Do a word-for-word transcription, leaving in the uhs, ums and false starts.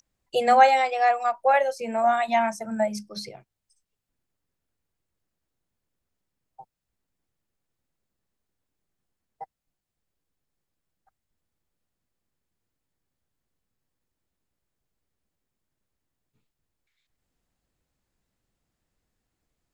y no vayan a llegar a un acuerdo, si no vayan a hacer una discusión.